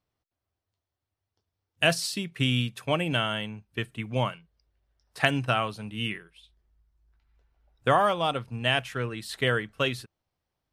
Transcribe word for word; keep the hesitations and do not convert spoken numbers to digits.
S C P twenty-nine fifty-one, ten thousand Years. There are a lot of naturally scary places